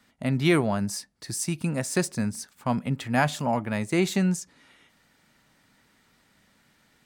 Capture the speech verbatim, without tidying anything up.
and dear ones to seeking assistance from international organizations